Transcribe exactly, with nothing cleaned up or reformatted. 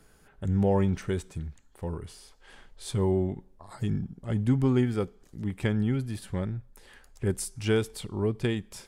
and more interesting for us. So I, I do believe that we can use this one. Let's just rotate